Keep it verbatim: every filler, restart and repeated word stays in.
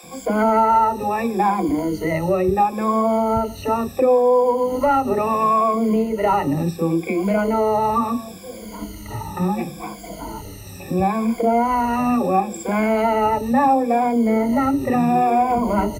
Sadojnane se vojnano, šatruva vroni vrana sunking brano. Nam trawa sa naulana nam trawa